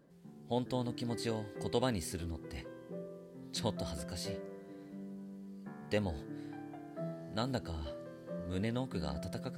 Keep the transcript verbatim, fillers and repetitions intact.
本当の気持ちを言葉にするのってちょっと恥ずかしい。でもなんだか胸の奥が温かく